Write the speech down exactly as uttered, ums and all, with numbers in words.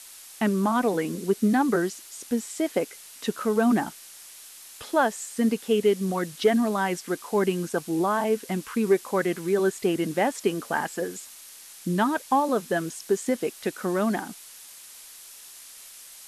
and modeling with numbers specific to corona, plus syndicated more generalized recordings of live and pre-recorded real estate investing classes, not all of them specific to corona.